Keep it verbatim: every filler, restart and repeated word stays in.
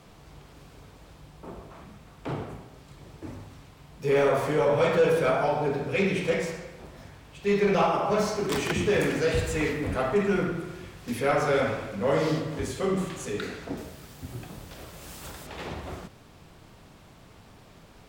Der für heute verordnete Predigtext steht in der Apostelgeschichte im sechzehnten Kapitel, die Verse neun bis fünfzehn.